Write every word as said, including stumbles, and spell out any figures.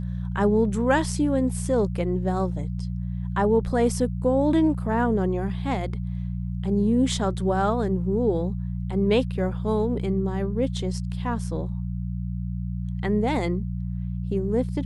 I will dress you in silk and velvet. I will place a golden crown on your head, and you shall dwell and rule and make your home in my richest castle." And then he lifted